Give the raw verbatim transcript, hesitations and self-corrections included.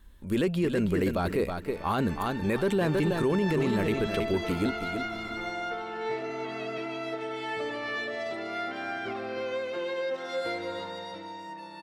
விலகியதன் விளைவாக ஆனந்த் நெதர்லாந்தின் குரோனிங்கனில் நடைபெற்ற போட்டியில்